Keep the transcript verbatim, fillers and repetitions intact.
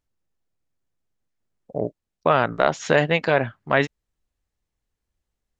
Opa, dá certo, hein, cara? Mas